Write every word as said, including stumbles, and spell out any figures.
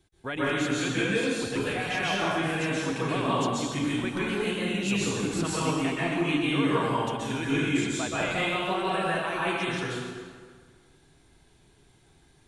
Ready for some good news? With the cash out refinancing for loans, you can quickly and easily put some of the equity in your home to good use by paying off a lot of that high interest